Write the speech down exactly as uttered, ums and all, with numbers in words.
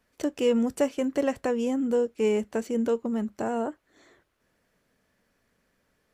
Esto que mucha gente la está viendo, que está siendo comentada.